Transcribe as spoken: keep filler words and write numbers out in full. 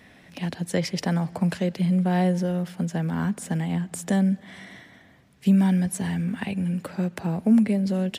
ja tatsächlich dann auch konkrete Hinweise von seinem Arzt, seiner Ärztin, wie man mit seinem eigenen Körper umgehen sollte,